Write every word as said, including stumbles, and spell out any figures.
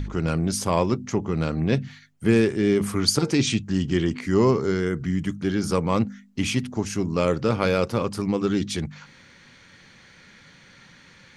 Çok önemli, sağlık çok önemli ve e, fırsat eşitliği gerekiyor e, büyüdükleri zaman eşit koşullarda hayata atılmaları için.